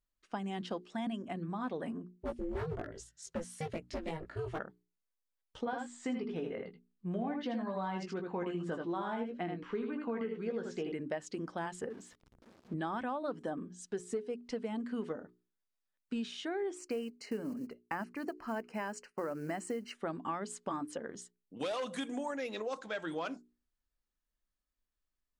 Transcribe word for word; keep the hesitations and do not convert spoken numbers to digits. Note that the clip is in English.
financial planning and modeling with numbers specific to Vancouver. Plus syndicated, more generalized recordings of live and pre-recorded real estate investing classes. Not all of them specific to Vancouver. Be sure to stay tuned after the podcast for a message from our sponsors. Well, good morning and welcome, everyone.